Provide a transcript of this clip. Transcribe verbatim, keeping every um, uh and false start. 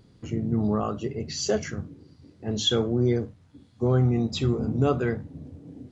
numerology, et cetera. And so we're going into another